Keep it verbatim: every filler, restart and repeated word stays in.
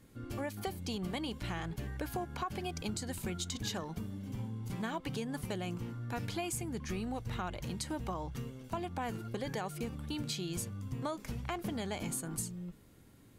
or a fifteen mini pan before popping it into the fridge to chill. Now begin the filling by placing the Dream Whip powder into a bowl, followed by the Philadelphia cream cheese, milk and vanilla essence.